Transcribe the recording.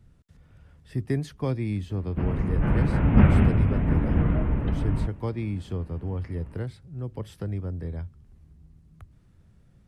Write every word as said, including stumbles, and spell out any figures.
Si tens codi I S O de dues lletres, pots tenir bandera, però sense codi I S O de dues lletres no pots tenir bandera.